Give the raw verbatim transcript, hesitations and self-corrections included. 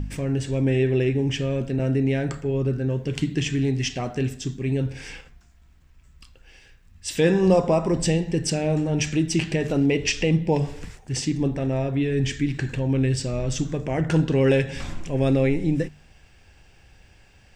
Es war meine Überlegung schon, den Andi Njankpo oder den Otar Kitaschwili in die Startelf zu bringen. Es fehlen noch ein paar Prozent jetzt an, an Spritzigkeit, an Matchtempo. Das sieht man dann auch, wie er ins Spiel gekommen ist. Eine super Ballkontrolle, aber noch in der